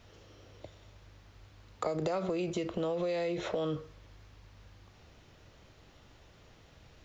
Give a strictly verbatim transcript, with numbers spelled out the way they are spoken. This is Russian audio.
когда выйдет новый айфон